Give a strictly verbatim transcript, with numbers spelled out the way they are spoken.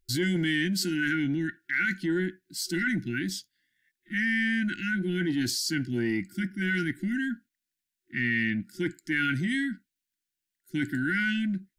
zoom in so that I have a more accurate starting place. And I'm going to just simply click there in the corner and click down here, click around,